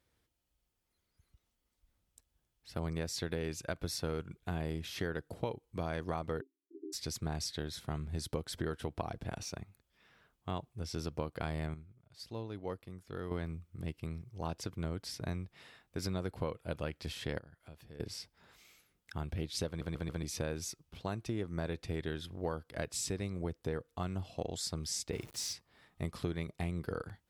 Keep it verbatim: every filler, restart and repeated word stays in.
So in yesterday's episode, I shared a quote by Robert Justice Masters from his book, Spiritual Bypassing. Well, this is a book I am slowly working through and making lots of notes, and there's another quote I'd like to share of his. On page seventy, he says, "Plenty of meditators work at sitting with their unwholesome states, including anger,